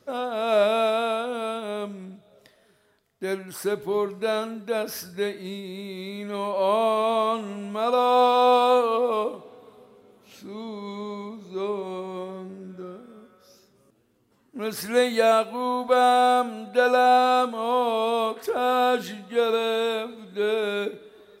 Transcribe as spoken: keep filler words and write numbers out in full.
دل سپردن دست این و آن مرا سوزانده است. مثل یعقوبم دلم آتش گرفته